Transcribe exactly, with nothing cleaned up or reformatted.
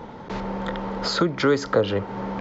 суть джой скажи